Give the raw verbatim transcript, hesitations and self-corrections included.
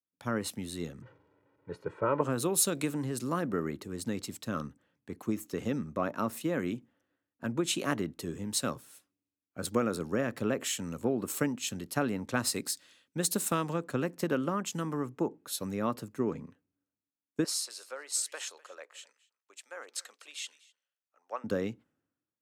Paris Museum. Mister Fabre has also given his library to his native town, bequeathed to him by Alfieri, and which he added to himself. As well as a rare collection of all the French and Italian classics, Mister Fabre collected a large number of books on the art of drawing. This is a very special collection, which merits completion, and one day